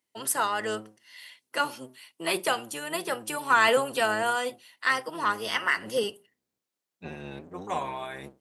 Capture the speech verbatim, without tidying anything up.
Cũng sợ được. Công lấy chồng chưa, lấy chồng chưa hoài luôn, trời ơi, ai cũng hỏi thì ám ảnh thiệt. Ừm, đúng rồi.